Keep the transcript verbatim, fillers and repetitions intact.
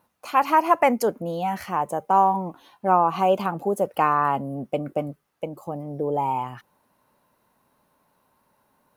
ถ้าถ้าถ้าเป็นจุดนี้อะค่ะ จะต้องรอให้ทางผู้จัดการเป็น เป็น เป็นคนดูแล